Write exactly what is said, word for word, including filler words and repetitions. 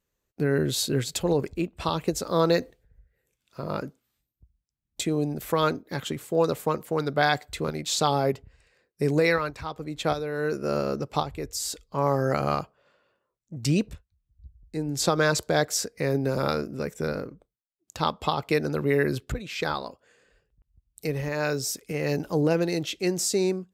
There's, there's a total of eight pockets on it. Uh, two in the front, actually four in the front, four in the back, two on each side. They layer on top of each other. The, the pockets are uh, deep in some aspects, and uh, like the top pocket in the rear is pretty shallow. It has an eleven inch inseam